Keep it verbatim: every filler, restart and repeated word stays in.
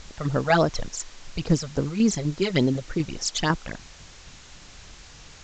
from her relatives because of the reason given in the previous chapter.